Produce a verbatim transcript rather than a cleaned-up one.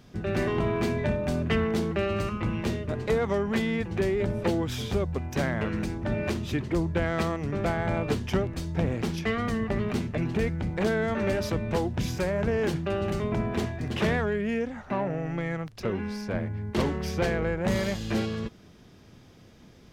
Every day for supper time, she'd go down by the truck patch and pick her mess of poke salad and carry it home in a tow sack. Poke salad, Annie.